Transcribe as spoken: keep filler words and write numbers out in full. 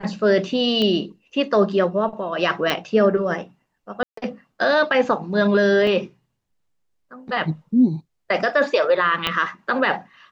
เฟอร์ที่ที่โตเกียวเพราะว่าปออยากแวะเที่ยวด้วยปอก็เลยเออไปสองเมืองเลยต้องแบบ อืมแต่ก็จะเสียเวลาไงคะต้องแบบ